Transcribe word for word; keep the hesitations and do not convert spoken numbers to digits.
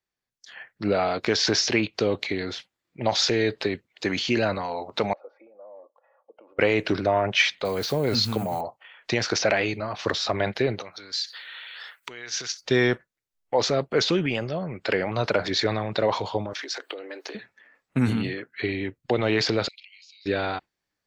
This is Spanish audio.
la que es estricto, que es, no sé, te, te vigilan o tomas así, ¿no? Tu break, tu lunch, todo eso, es uh-huh. como tienes que estar ahí, ¿no? Forzosamente. Entonces, pues este, o sea, estoy viendo entre una transición a un trabajo home office actualmente. Uh-huh. Y eh, bueno, ya hice las entrevistas, ya